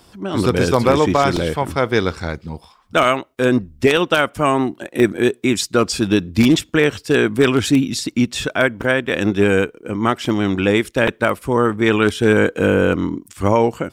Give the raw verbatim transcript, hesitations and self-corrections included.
Dus dat is dan wel op basis leven. van vrijwilligheid nog? Nou, een deel daarvan is dat ze de dienstplicht uh, willen ze iets, iets uitbreiden en de uh, maximumleeftijd daarvoor willen ze um, verhogen.